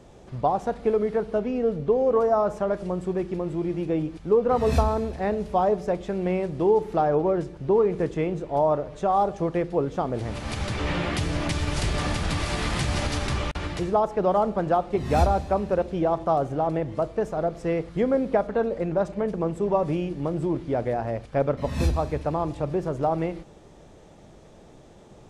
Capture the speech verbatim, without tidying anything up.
बासठ किलोमीटर तवील दो रोया सड़क मंसूबे की मंजूरी दी गई। Lodhra Multan N five section में दो फ्लाईओवर्स, दो इंटरचेंज और चार छोटे पुल शामिल हैं। इजलास के दौरान पंजाब के ग्यारह कम तरक्की याफ्ता अजला में बत्तीस अरब से ह्यूमन कैपिटल इन्वेस्टमेंट मंसूबा भी मंजूर किया गया है। खैबर पख्तूनख्वा के तमाम छब्बीस अजला में